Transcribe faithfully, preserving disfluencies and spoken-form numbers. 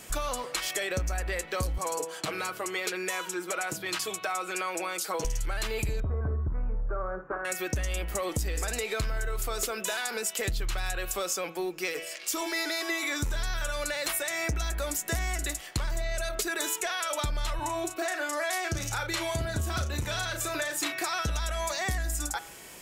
Cold, straight up out that dope hole. I'm not from Indianapolis, but I spent two thousand on one coat. My niggas throwing signs, but they ain't protest. My nigga murdered for some diamonds, catch a body for some bouquets. Too many niggas died on that same block I'm standing. My head up to the sky while my roof panoramic. I be wanna talk to God soon as he call, I don't answer. I